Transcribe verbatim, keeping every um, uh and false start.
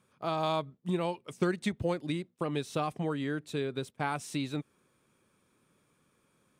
Uh, you know, a thirty-two point leap from his sophomore year to this past season.